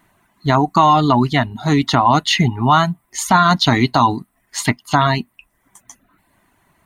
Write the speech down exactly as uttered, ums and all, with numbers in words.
有個老人去左荃灣沙咀道食齋